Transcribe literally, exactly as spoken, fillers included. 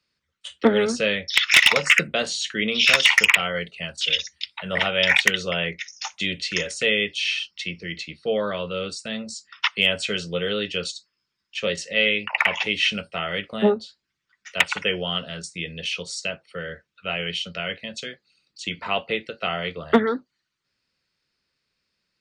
They're mm-hmm. going to say, what's the best screening test for thyroid cancer? And they'll have answers like do T S H, T three, T four, all those things. The answer is literally just choice A, palpation of thyroid gland. Mm-hmm. That's what they want as the initial step for evaluation of thyroid cancer. So you palpate the thyroid gland. Mm-hmm.